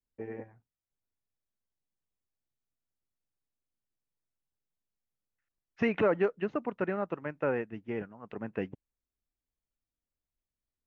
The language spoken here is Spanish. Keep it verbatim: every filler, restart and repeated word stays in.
Eh, sí, claro, yo, yo soportaría una tormenta de, de hielo, ¿no? Una tormenta de